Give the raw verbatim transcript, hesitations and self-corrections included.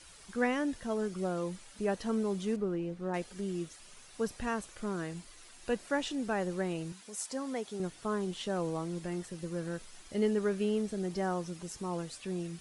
Grand color glow, the autumnal jubilee of ripe leaves, was past prime, but freshened by the rain, was still making a fine show along the banks of the river and in the ravines and the dells of the smaller stream.